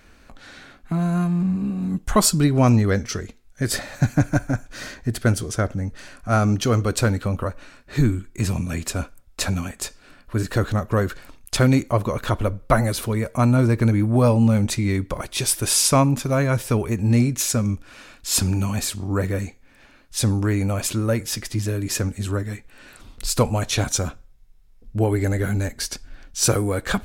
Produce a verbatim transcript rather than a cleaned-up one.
Um, possibly one new entry. It it depends what's happening. Um, joined by Tony Conqueror, who is on later tonight with his Coconut Grove. Tony, I've got a couple of bangers for you. I know they're going to be well known to you, but I just the sun today, I thought it needs some some nice reggae, some really nice late sixties, early seventies reggae. Stop my chatter. What are we going to go next? So a couple